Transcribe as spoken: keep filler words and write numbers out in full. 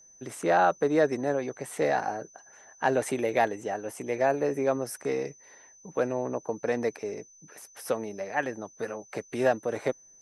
policía pedía dinero, yo qué sé, a, a los ilegales ya. Los ilegales, digamos que, bueno, uno comprende que pues, son ilegales, ¿no? Pero que pidan, por ejemplo.